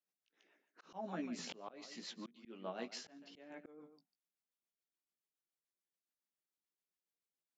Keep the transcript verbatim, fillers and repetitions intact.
How many slices would you like, Santiago?